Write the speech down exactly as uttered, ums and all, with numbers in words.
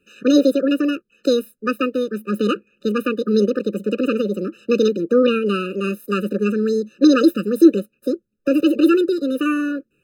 Un edificio, una zona que es bastante pues, austera, que es bastante humilde, porque pues, tú te pones a los edificios, ¿no? No tienen pintura, la, las, las estructuras son muy minimalistas, muy simples, ¿sí? Entonces, precisamente en esa,